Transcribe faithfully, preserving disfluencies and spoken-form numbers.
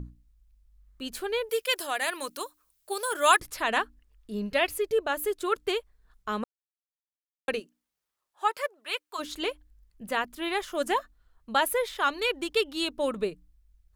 পিছনের দিকে ধরার মতো কোনও রড ছাড়া ইন্টার সিটি বাসে চড়তে আমার ঘৃণা করে। হঠাৎ ব্রেক কষলে যাত্রীরা সোজা বাসের সামনের দিকে গিয়ে পড়বে।